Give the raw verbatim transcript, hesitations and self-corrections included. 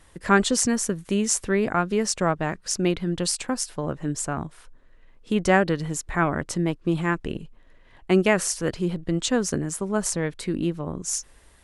The consciousness of these three obvious drawbacks made him distrustful of himself. He doubted his power to make me happy, and guessed that he had been chosen as the lesser of two evils.